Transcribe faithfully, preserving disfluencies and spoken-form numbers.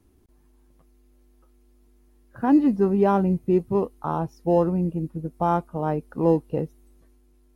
Hundreds of yelling people are swarming into the park like locusts.